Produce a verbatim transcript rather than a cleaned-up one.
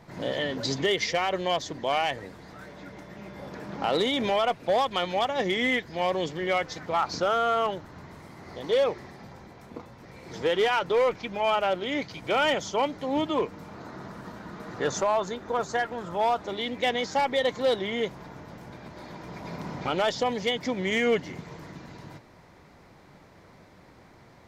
é, desdeixaram o nosso bairro. Ali mora pobre, mas mora rico, mora uns melhores de situação, entendeu? Os vereadores que moram ali, que ganham, somem tudo. O pessoalzinho que consegue uns votos ali, não quer nem saber daquilo ali. Mas nós somos gente humilde.